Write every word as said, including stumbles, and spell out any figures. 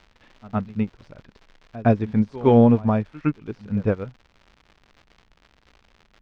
underneath was added, as if in scorn of my fruitless endeavour.